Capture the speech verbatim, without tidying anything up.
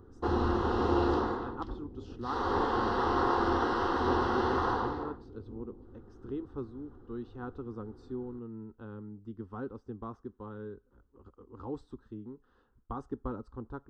Das ist ein absolutes Schlagwort. Es wurde extrem versucht, durch härtere Sanktionen ähm, die Gewalt aus dem Basketball rauszukriegen. Basketball als Kontakt